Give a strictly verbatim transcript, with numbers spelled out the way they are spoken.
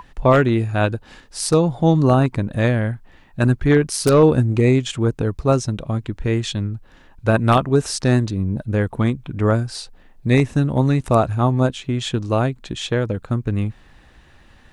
party had so homelike an air, and appeared so engaged with their pleasant occupation, that notwithstanding their quaint dress, Nathan only thought how much he should like to share their company.